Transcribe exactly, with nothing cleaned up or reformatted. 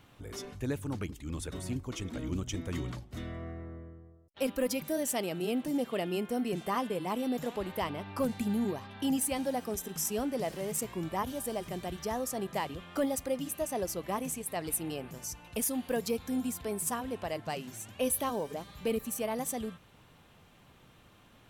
Teléfono veintiuno cero cinco, ochenta y uno ochenta y uno. El proyecto de saneamiento y mejoramiento ambiental del área metropolitana continúa, iniciando la construcción de las redes secundarias del alcantarillado sanitario con las previstas a los hogares y establecimientos. Es un proyecto indispensable para el país. Esta obra beneficiará la salud